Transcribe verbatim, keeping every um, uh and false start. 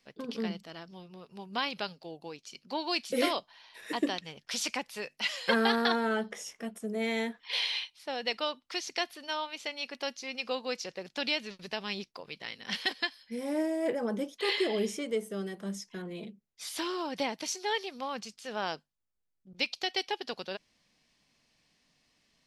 って聞かれたら、もう、もう、もう毎晩ごーごーいち。ごーごーいちと、あとはね、串カツ。ああ、串カツね。そうで、ご、串カツのお店に行く途中にごーごーいちだったら、とりあえず豚まんいっこみたいな。へえ、でも出来たて美味しいですよね、確かに。そうで、私の兄も実は、出来たて食べたこと